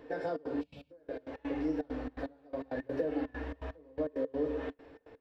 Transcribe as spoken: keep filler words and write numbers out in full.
นะครับวันนี้ทางคณะกรรมการก็ได้มาบอกว่าเดี๋ยว